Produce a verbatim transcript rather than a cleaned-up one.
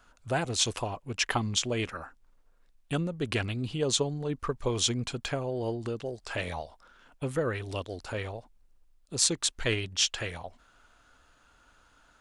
That is a thought which comes later. In the beginning he is only proposing to tell a little tale, a very little tale, a six-page tale.